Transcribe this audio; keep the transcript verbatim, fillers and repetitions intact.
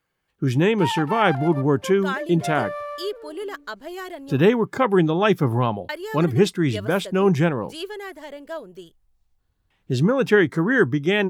whose name has survived World War Two intact. Today we're covering the life of Rommel, one of history's best-known generals. His military career began